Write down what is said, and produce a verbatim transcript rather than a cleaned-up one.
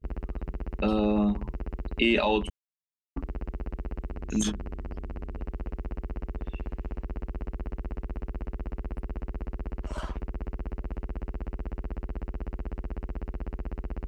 Äh, E-Auto.